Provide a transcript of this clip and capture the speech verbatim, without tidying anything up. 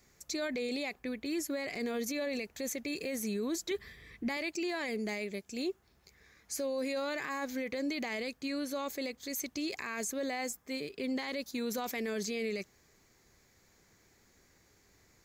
your daily activities where energy or electricity is used directly or indirectly. So here I have written the direct use of electricity as well as the indirect use of energy and electricity.